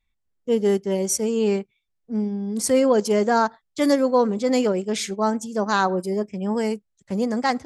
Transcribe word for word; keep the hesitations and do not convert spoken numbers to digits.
对对对，所以，嗯，所以我觉得，真的，如果我们真的有一个时光机的话，我觉得肯定会，肯定能干特